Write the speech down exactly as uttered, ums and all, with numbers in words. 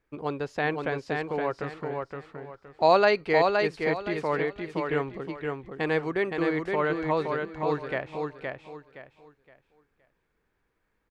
on the San on Francisco waterfront. waterfront. All I get all I is get fifty for it, he grumbled. He grumbled. And I wouldn't and do I it for a thousand, for a thousand, cash. Old cash. Old cash.